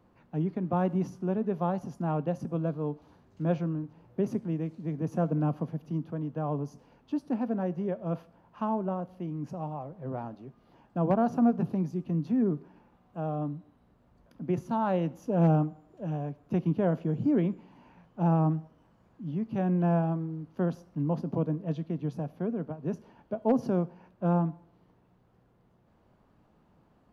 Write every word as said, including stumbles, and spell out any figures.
Uh, you can buy these little devices now, decibel level measurement. Basically, they, they, they sell them now for fifteen, twenty dollars, just to have an idea of how loud things are around you. Now, what are some of the things you can do um, besides um, uh, taking care of your hearing? Um, you can um, first and most important, educate yourself further about this, but also um,